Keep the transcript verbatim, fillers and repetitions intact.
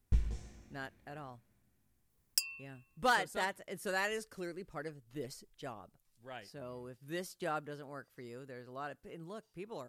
Not at all. Yeah. But so that's and so that is clearly part of this job. Right. So if this job doesn't work for you, there's a lot of and look, people are